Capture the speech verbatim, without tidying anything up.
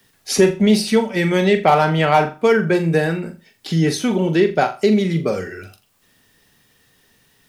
Cette mission est menée par l'amiral Paul Benden qui est secondé par Emily Boll.